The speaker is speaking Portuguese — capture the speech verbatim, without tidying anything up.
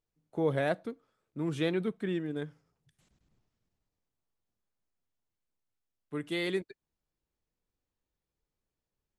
Correto? Num gênio do crime, né? Porque ele.